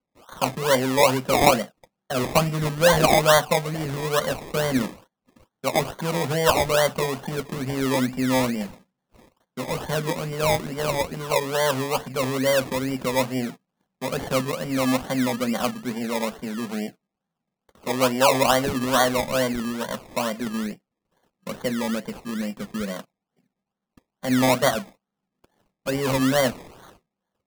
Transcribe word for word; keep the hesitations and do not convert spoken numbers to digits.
حفظه الله تعالى: الحمد لله على فضله وإحسانه، وأشكره على توفيقه وامتنانه، وأشهد أن لا إله إلا الله وحده لا شريك له، وأشهد أن محمدا عبده ورسوله صلى الله عليه وعلى آله وأصحابه وسلم تسليما كثيرا. أما بعد، أيها الناس،